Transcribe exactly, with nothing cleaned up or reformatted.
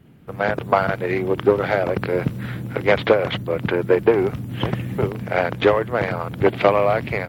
demand of mine that he would go to Halleck uh, against us, but uh, they do. Uh, George Mahon, good fellow like him.